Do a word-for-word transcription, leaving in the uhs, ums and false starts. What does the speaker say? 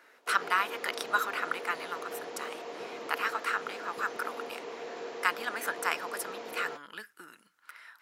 ทำได้ถ้าเกิดคิดว่าเขาทำด้วยการเรียกร้องความสนใจแต่ถ้าเขาทำด้วยเพราะความโกรธเนี่ยการที่เราไม่สนใจเขาก็จะไม่มีทางเลือกอื่น